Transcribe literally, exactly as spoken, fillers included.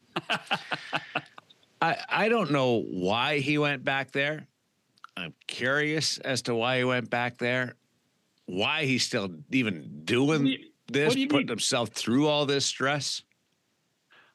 I, I don't know why he went back there. I'm curious as to why he went back there, why he's still even doing you, this, putting mean? himself through all this stress.